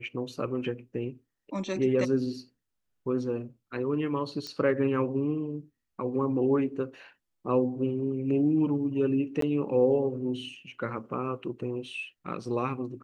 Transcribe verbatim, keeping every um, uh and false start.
gente não sabe onde é que tem. Onde é E que aí, às tem? vezes, pois é, aí o animal se esfrega em algum, alguma moita, algum muro, e ali tem ovos de carrapato, tem os, as larvas do